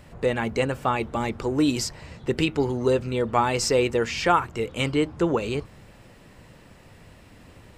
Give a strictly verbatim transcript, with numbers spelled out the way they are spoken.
been identified by police. The people who live nearby say they're shocked it ended the way it did.